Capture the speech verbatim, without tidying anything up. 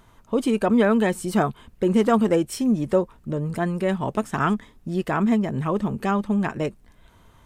好似咁樣嘅市場，並且將佢哋遷移到鄰近嘅河北省，以減輕人口同交通壓力。